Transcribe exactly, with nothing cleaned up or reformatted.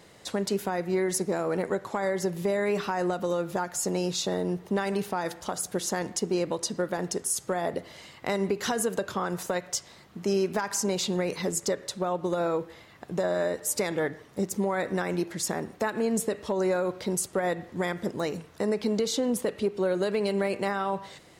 twenty-five years ago, and it requires a very high level of vaccination, ninety-five plus percent, to be able to prevent its spread. And because of the conflict, the vaccination rate has dipped well below the standard. It's more at ninety percent. That means that polio can spread rampantly. And the conditions that people are living in right now,